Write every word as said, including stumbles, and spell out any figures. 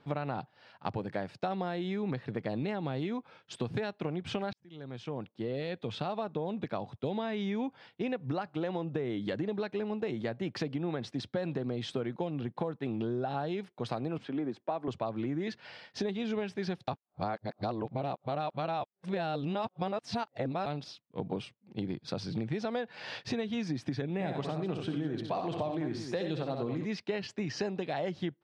Βρανά. Από δεκαεπτά Μαΐου μέχρι δεκαεννέα Μαΐου στο Θέατρο Νύψωνα στη Λεμεσόν. Και το Σάββατο δεκαοκτώ Μαΐου είναι Black Lemon Day. Γιατί είναι Black Lemon Day? Γιατί ξεκινούμε στις πέντε με ιστορικό recording live. Κωνσταντίνος Ψηλίδης, Παύλος Παυλίδης. Συνεχίζουμε στις επτά. Παρακαλώ, παρά, παρά, παρά. Όπως ήδη σας συνηθίσαμε. Συνεχίζει στις εννέα Κωνσταντίνος Ψηλίδης, Παύλος Παυλίδης, Στέλιος Ανατολίδης και στις έντεκα έχει